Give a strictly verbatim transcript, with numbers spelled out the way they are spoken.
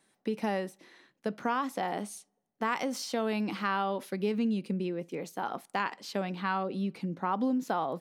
because the process, that is showing how forgiving you can be with yourself. That's showing how you can problem solve